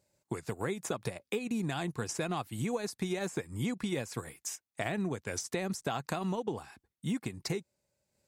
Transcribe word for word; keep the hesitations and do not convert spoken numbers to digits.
with rates up to eighty-nine percent off U S P S and U P S rates. And with the Stamps dot com mobile app, you can take